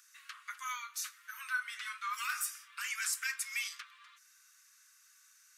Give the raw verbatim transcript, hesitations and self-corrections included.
About a hundred million dollars. What? And you expect me